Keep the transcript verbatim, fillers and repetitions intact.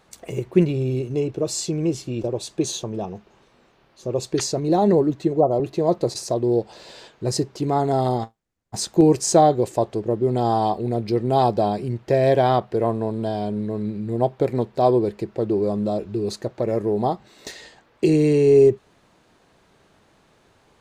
E quindi nei prossimi mesi sarò spesso a Milano. Sarò spesso a Milano. L'ultima, guarda, l'ultima volta è stato la settimana scorsa che ho fatto proprio una, una giornata intera, però non, eh, non- non ho pernottato perché poi dovevo andare, dovevo scappare a Roma. E